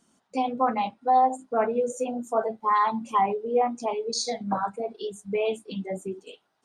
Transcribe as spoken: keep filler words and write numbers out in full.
Tempo Networks, producing for the pan-Caribbean television market, is based in the city.